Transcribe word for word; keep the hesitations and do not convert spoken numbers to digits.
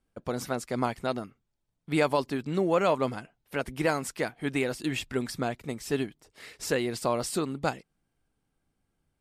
på den svenska marknaden. Vi har valt ut några av de här för att granska hur deras ursprungsmärkning ser ut, säger Sara Sundberg.